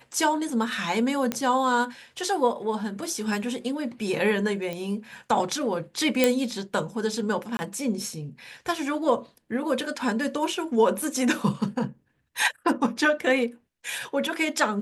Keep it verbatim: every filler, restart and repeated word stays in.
交你怎么还没有交啊？就是我我很不喜欢，就是因为别人的原因导致我这边一直等，或者是没有办法进行。但是如果如果这个团队都是我自己的话，我就可以我就可以掌